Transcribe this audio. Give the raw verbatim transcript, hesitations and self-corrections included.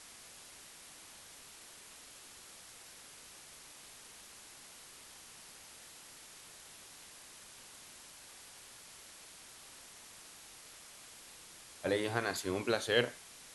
Vale, Johan, ha sido un placer.